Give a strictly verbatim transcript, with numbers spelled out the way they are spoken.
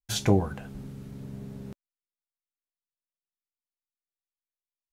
stored.